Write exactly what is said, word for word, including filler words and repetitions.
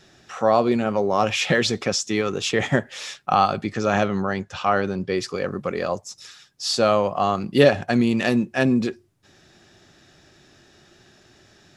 probably gonna have a lot of shares of Castillo this year uh, because I have him ranked higher than basically everybody else. So um, yeah, I mean, and and